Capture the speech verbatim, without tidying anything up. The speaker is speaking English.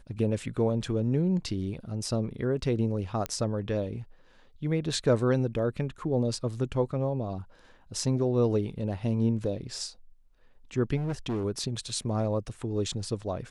Again, if you go into a noon tea on some irritatingly hot summer day, you may discover in the darkened coolness of the tokonoma a single lily in a hanging vase. Dripping with dew, it seems to smile at the foolishness of life.